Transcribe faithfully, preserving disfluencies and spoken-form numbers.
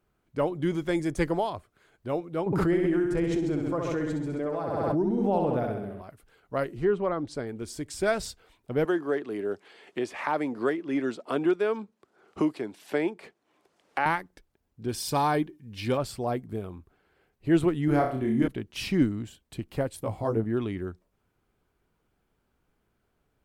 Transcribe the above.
Don't do the things that tick them off. Don't don't create irritations and frustrations in their life. Remove all of that in their life, right? Here's what I'm saying. The success of every great leader is having great leaders under them who can think, act, decide just like them. Here's what you have to do. You have to choose to catch the heart of your leader.